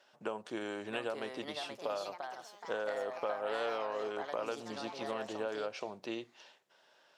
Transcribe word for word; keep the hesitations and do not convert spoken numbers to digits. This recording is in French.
Donc, euh, je n'ai jamais été déçu par, euh, par, leur, euh, par leur musique qu'ils ont déjà eu à chanter.